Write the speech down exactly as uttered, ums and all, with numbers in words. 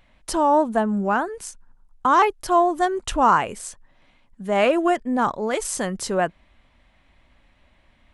told them once, I told them twice. They would not listen to it.